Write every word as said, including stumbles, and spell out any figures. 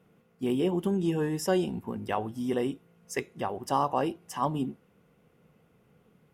爺爺好鐘意去西營盤油義里食油炸鬼炒麵